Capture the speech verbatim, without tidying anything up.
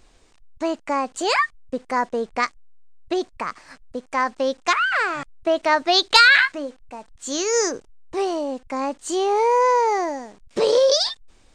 ピカチュウ、ピカピカ、ピカピカピカ、ピカピカ、ピカチュウ、ピカチュウ、ピ